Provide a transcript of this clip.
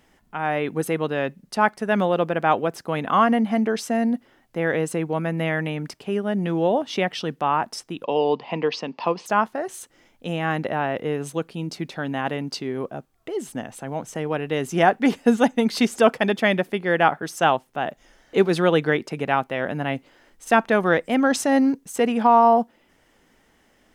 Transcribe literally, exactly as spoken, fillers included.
I was able to talk to them a little bit about what's going on in Henderson. There is a woman there named Kayla Newell. She actually bought the old Henderson post office and uh, is looking to turn that into a business. I won't say what it is yet because I think she's still kind of trying to figure it out herself, but it was really great to get out there. And then I stopped over at Emerson City Hall.